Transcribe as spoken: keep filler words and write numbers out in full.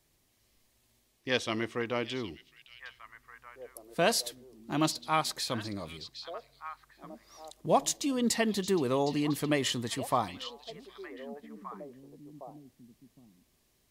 Yes, I'm afraid I do. First, I must ask something of you. What do you intend to do with all the information that you find?